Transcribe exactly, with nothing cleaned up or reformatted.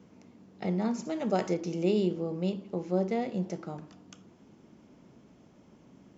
announcement about the delay were made over the intercom